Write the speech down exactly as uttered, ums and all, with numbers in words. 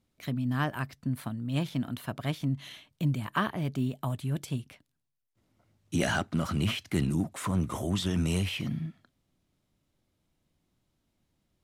Kriminalakten von Märchen und Verbrechen in der A R D-Audiothek. Ihr habt noch nicht genug von Gruselmärchen?